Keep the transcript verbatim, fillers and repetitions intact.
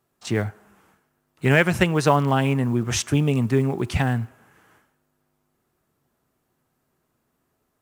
year. You know, everything was online and we were streaming and doing what we can.